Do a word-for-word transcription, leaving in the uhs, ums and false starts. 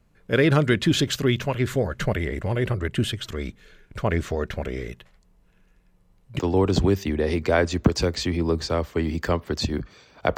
at eight hundred, two six three, two four two eight, one eight hundred, two six three, two four two eight. The Lord is with you, that he guides you, protects you, he looks out for you, he comforts you. I